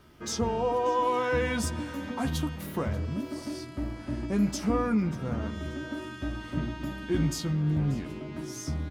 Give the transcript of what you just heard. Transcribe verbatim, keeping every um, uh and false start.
Toys! I took friends and turned them into minions.